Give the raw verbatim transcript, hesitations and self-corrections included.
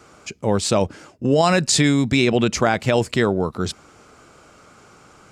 or so wanted to be able to track healthcare workers.